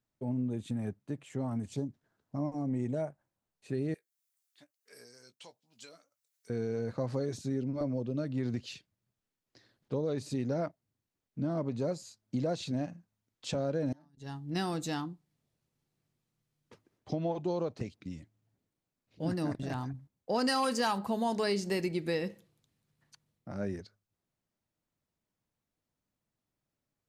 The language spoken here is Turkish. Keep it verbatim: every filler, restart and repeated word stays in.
Onun da içine ettik. Şu an için tamamıyla şeyi e, topluca e, kafayı sıyırma moduna girdik. Dolayısıyla ne yapacağız? İlaç ne? Çare ne? Hocam. Ne hocam? Pomodoro tekniği. O ne hocam? O ne hocam? Komodo ejderi gibi. Hayır.